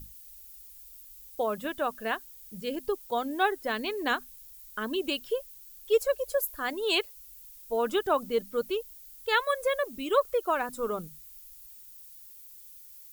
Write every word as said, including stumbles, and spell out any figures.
পর্যটকরা যেহেতু কন্নড় জানেন না, আমি দেখি কিছু কিছু স্থানীয়ের পর্যটকদের প্রতি কেমন যেন বিরক্তিকর আচরণ।